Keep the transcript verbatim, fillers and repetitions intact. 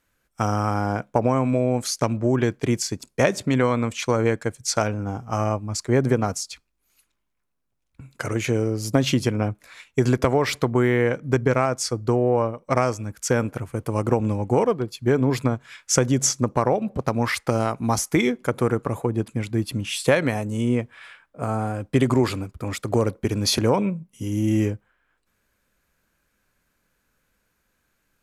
А, по-моему, в Стамбуле тридцать пять миллионов человек официально, а в Москве двенадцать. Короче, значительно. И для того, чтобы добираться до разных центров этого огромного города, тебе нужно садиться на паром, потому что мосты, которые проходят между этими частями, они э, перегружены, потому что город перенаселен, и